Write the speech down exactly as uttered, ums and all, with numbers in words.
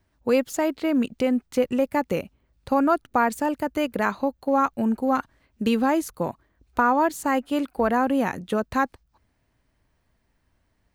website ᱨᱮ ᱢᱤᱫᱴᱟᱝ ᱪᱮᱫ ᱞᱮᱠᱟᱛᱮ ᱛᱷᱚᱱᱚᱛ ᱯᱟᱨᱥᱟᱞ ᱠᱟᱛᱮ ᱜᱨᱟᱦᱚᱠ ᱠᱚᱣᱟᱜ ᱩᱱᱠᱩᱣᱟᱜ ᱰᱤᱵᱷᱟᱭᱤᱥ ᱠᱚ ᱯᱟᱣᱟᱨ ᱥᱟᱭᱠᱮᱞ ᱠᱚᱨᱟᱣ ᱨᱮᱭᱟᱜ ᱡᱚᱛᱷᱟᱛ